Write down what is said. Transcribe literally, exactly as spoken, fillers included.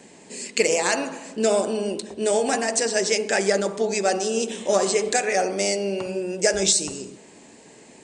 Creant, no, no homenatges a gent que ja no pugui venir o a gent que realment ja no hi sigui.